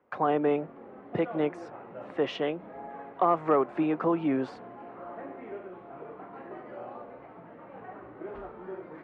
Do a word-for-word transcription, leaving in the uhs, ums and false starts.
climbing, picnics, fishing, off-road vehicle use.